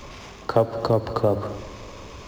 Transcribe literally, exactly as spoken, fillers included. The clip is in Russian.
кап кап кап